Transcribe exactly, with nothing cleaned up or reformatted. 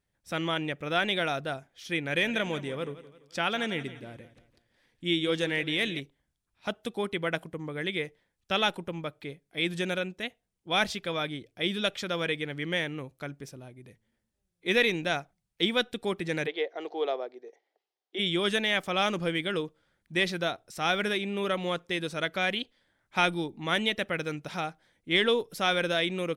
ಸನ್ಮಾನ್ಯ ಪ್ರಧಾನಿಗಳಾದ ಶ್ರೀ ನರೇಂದ್ರ ಮೋದಿಯವರು ಚಾಲನೆ ನೀಡಿದ್ದಾರೆ. ಈ ಯೋಜನೆಯಡಿಯಲ್ಲಿ ಹತ್ತು ಕೋಟಿ ಬಡ ಕುಟುಂಬಗಳಿಗೆ ತಲಾ ಕುಟುಂಬಕ್ಕೆ ಐದು ಜನರಂತೆ ವಾರ್ಷಿಕವಾಗಿ ಐದು ಲಕ್ಷದವರೆಗಿನ ವಿಮೆಯನ್ನು ಕಲ್ಪಿಸಲಾಗಿದೆ. ಇದರಿಂದ ಐವತ್ತು ಕೋಟಿ ಜನರಿಗೆ ಅನುಕೂಲವಾಗಿದೆ. ಈ ಯೋಜನೆಯ ಫಲಾನುಭವಿಗಳು ದೇಶದ ಸಾವಿರದ ಇನ್ನೂರ ಮೂವತ್ತೈದು ಸರಕಾರಿ ಹಾಗೂ ಮಾನ್ಯತೆ ಪಡೆದಂತಹ ಏಳು ಸಾವಿರದ ಐನೂರು